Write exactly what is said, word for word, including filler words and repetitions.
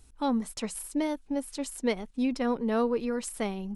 Oh, Mister Smith, Mister Smith, you don't know what you're saying.